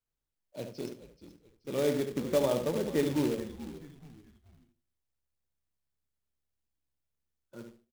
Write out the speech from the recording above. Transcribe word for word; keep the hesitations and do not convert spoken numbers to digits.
अच्छा चलो एक तुक्का मारता हूँ मैं, तेलुगु है।